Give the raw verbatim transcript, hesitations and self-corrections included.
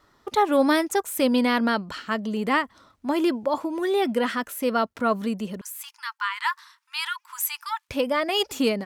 एउटा रोमाञ्चक सेमिनारमा भाग लिँदा मैले बहुमूल्य ग्राहक सेवा प्रविधिहरू सिक्न पाएर मेरो खुसीको ठेगानै थिएन।